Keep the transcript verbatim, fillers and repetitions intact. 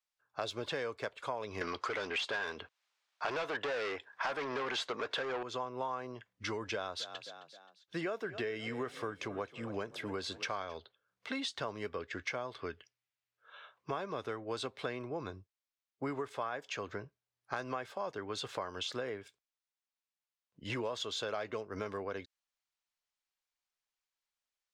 as Mateo kept calling him, could understand. Another day, having noticed that Mateo was online, George asked, "The other day you referred to what you went through as a child. Please tell me about your childhood." "My mother was a plain woman. We were five children, and my father was a farmer slave." "You also said I don't remember what exactly."